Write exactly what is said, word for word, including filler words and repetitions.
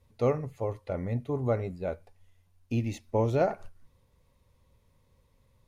entorn fortament urbanitzat i disposa